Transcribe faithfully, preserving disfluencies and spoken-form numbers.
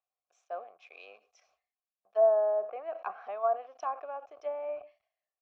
So intrigued. The thing that I wanted to talk about today